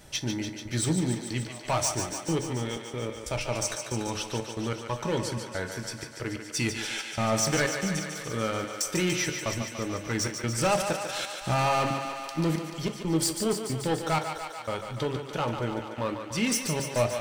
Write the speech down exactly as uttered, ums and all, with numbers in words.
безумный и опасный. Вот мы, Саша рассказывала, что Макрон собирается теперь провести, а, собирается а, встречу, возможно, она произойдет завтра. А, но если мы вспомним то, как Дональд Трамп и его команда действовала,